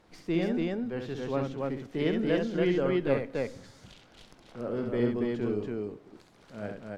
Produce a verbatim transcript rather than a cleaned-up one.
sixteen, verses one to fifteen. Let's read our text. Uh, we'll be able to, to uh, uh,